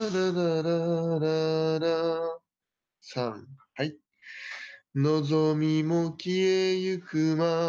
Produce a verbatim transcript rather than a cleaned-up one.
ラララララさん、はい。望みも消えゆくま